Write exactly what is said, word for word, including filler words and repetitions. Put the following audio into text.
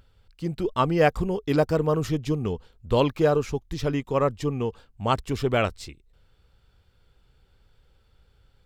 কিন্তু আমি এখনও এলাকার মানুষের জন্য, দলকে আরও শক্তিশালী করার জন্য মাঠ চষে বেড়াচ্ছি।